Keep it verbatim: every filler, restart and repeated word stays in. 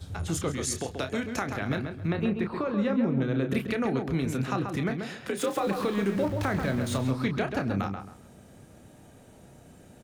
så ska du spotta ut tandkrämen, men inte skölja munnen eller dricka något på minst en halvtimme. För i så fall sköljer du bort tandkrämen som skyddar tänderna.